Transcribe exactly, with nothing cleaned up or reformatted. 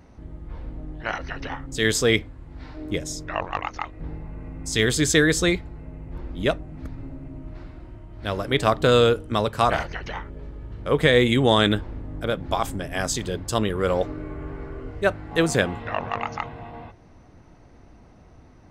Yeah, yeah, yeah. Seriously? Yes. Seriously, seriously? Yep. Now let me talk to Malakata. Yeah, yeah, yeah. Okay, you won. I bet Baphomet asked you to tell me a riddle. Yep, it was him.